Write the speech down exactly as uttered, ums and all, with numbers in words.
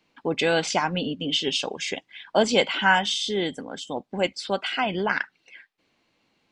我觉得虾米一定是首选，而且它是怎么说，不会说太辣，